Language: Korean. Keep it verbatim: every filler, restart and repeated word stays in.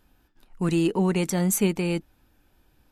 우리 오래전 세대의